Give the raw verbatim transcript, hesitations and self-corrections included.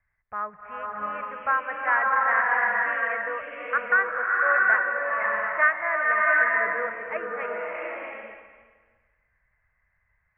ꯄꯥꯎꯆꯦꯒꯤ ꯅꯨꯄꯥ ꯃꯆꯥꯗꯨꯅ ꯆꯦ ꯑꯗꯨ ꯑꯍꯥꯟꯕ ꯐ꯭ꯂꯣꯔꯗ ꯌꯥꯝ ꯆꯥꯅ ꯂꯪꯁꯤꯟꯕꯗꯨ ꯑꯩ ꯉꯛꯏ꯫